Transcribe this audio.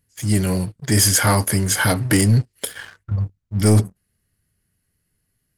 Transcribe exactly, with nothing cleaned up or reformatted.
You know, this is how things have been. Though